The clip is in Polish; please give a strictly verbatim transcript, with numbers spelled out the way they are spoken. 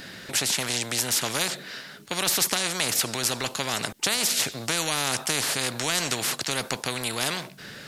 przedsięwzięć biznesowych po prostu stały w miejscu, były zablokowane. Część była tych błędów, które popełniłem,